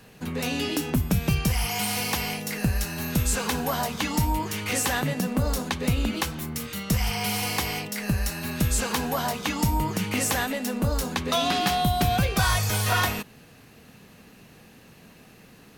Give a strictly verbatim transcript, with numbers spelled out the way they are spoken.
Baby, bad girl. So who are you? Cause I'm in the mood, baby. Bad girl. So who are you? Cause I'm in the mood, baby. Oh!